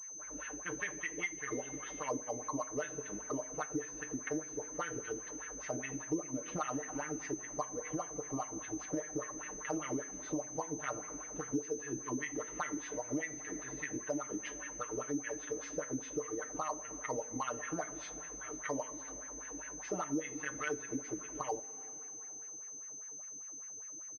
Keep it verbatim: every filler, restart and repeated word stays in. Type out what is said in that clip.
seven-story apartment called my house. So I made the residents of the town.